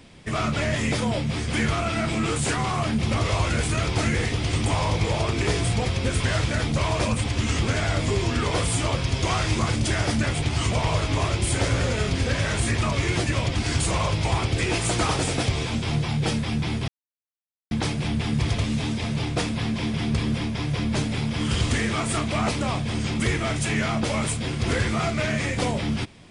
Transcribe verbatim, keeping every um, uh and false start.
¡Viva México! ¡Viva la revolución! ¡Ladrones del P R I! ¡Comunismo! ¡Despierten todos! ¡Revolución! ¡Con machetes! ¡Órmanse! ¡Ejército indio! ¡Zapatistas! ¡Viva Zapata! ¡Viva Chiapas! ¡Viva México!